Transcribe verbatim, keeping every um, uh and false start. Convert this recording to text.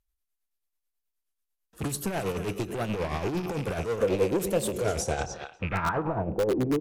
Frustrado de que cuando a un comprador le gusta su casa, va al banco y le